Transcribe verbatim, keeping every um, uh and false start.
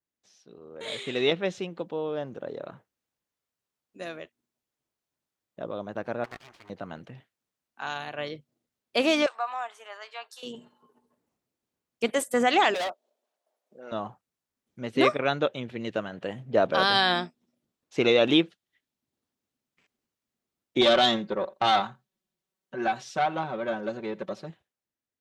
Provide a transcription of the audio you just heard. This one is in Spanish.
Si le di F cinco puedo entrar, ya va. De ver. Ya, porque me está cargando infinitamente. Ah, rayos. Es que yo, vamos a ver si le doy yo aquí. ¿Qué te, te sale algo? No. Me sigue ¿No? cargando infinitamente. Ya, espérate. Ah. Si le doy a Leave. Y ahora entro a las salas. A ver el enlace que yo te pasé.